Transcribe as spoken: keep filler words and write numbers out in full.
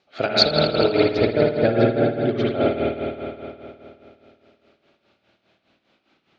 França, República Txeca, Bèlgica i Austràlia.